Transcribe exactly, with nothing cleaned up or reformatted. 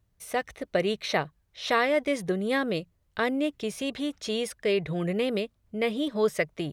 सख्त परीक्षा, शायद इस दुनिया में, अन्य किसी भी चीज़ के ढूंढने में, नहीं हो सकती